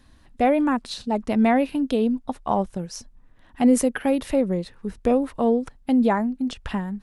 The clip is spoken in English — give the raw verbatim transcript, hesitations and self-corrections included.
very much like the American game of authors, and is a great favorite with both old and young in Japan.